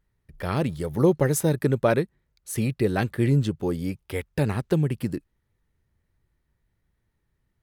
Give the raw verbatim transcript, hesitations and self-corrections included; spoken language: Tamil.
கார் எவ்ளோ பழசா இருக்குன்னு பாரு! சீட் எல்லாம் கிழிஞ்சு போயி கெட்ட நாத்தமடிக்குது.